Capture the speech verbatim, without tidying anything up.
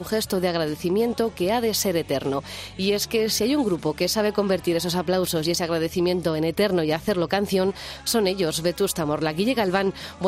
Un gesto de agradecimiento que ha de ser eterno. Y es que si hay un grupo que sabe convertir esos aplausos y ese agradecimiento en eterno y hacerlo canción, son ellos, Vetusta Morla. Guille Galván